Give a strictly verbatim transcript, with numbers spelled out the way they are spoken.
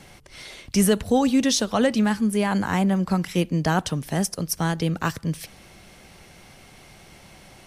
Diese pro-jüdische Rolle, die machen sie an einem konkreten Datum fest, und zwar dem achten